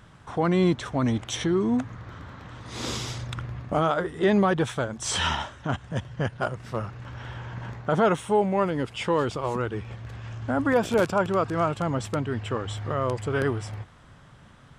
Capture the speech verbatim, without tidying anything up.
twenty twenty-two. Uh, in my defense, I've, uh, I've had a full morning of chores already. Remember yesterday I talked about the amount of time I spent doing chores? Well, today was